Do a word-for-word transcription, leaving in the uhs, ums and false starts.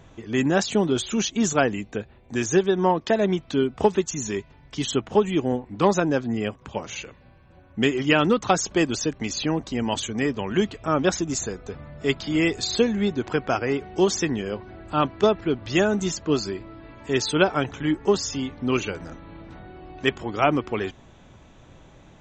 les nations de souche israélite des événements calamiteux prophétisés qui se produiront dans un avenir proche. Mais il y a un autre aspect de cette mission qui est mentionné dans Luc un, verset dix-sept, et qui est celui de préparer au Seigneur un peuple bien disposé, et cela inclut aussi nos jeunes. Les programmes pour les